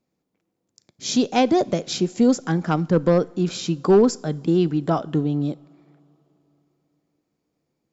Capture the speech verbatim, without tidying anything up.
She added that she feels uncomfortable if she goes a day without doing it